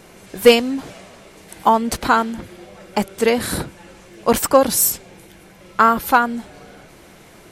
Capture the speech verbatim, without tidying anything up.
Ddim, ond pan, edrych, wrth gwrs, a phan.